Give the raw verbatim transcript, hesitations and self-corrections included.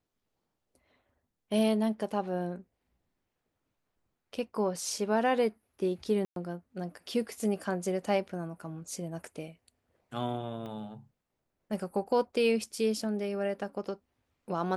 えー、なんか多分、結構縛られて生きるのが、なんか窮屈に感じるタイプなのかもしれなくて、ああ、なんかここっていうシチュエーションで言われたことはあんま